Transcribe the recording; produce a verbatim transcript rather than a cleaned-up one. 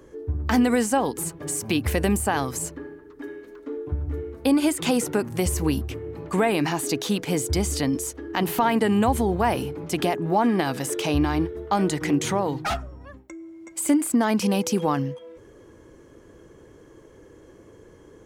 And the results speak for themselves. In his casebook this week, Graham has to keep his distance and find a novel way to get one nervous canine under control. Since nineteen eighty-one,